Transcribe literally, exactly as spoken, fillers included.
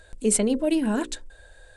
Is anybody hurt?